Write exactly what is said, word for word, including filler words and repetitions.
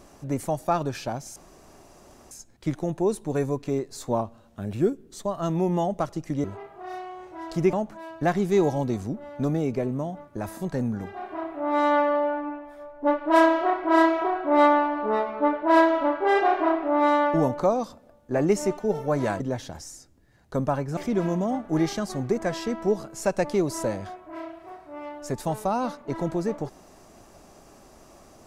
des fanfares de chasse qu'il compose pour évoquer soit un lieu, soit un moment particulier, qui déclenche l'arrivée au rendez-vous, nommée également la Fontainebleau. Ou encore la laissez-cour royale de la chasse, comme par exemple le moment où les chiens sont détachés pour s'attaquer aux cerfs. Cette fanfare est composée pour